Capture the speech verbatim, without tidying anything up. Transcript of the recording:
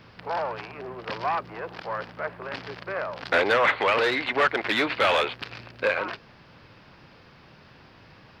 Chloe, who's a lobbyist for a special interest bill. I know. Well, he's working for you fellas. Uh,